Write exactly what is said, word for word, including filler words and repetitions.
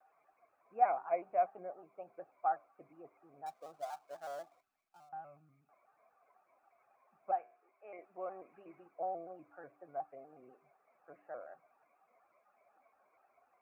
yeah, I definitely think the spark to be a team that goes after her. Um, but it wouldn't be the only person that they need, for sure.